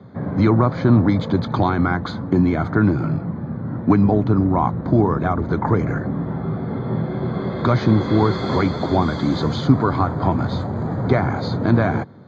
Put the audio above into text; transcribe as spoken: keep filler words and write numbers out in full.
The eruption reached its climax in the afternoon, when molten rock poured out of the crater, gushing forth great quantities of superhot pumice, gas, and ash.